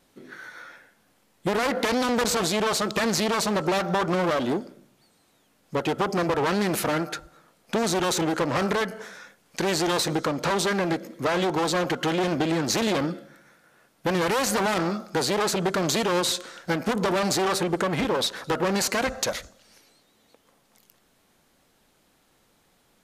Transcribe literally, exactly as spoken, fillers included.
You write ten numbers of zeros, ten zeros on the blackboard, no value. But you put number one in front, two zeros will become one hundred, three zeros will become one thousand, and the value goes on to trillion, billion, zillion. When you erase the one, the zeros will become zeros, and put the one, zeros will become heroes. That one is character.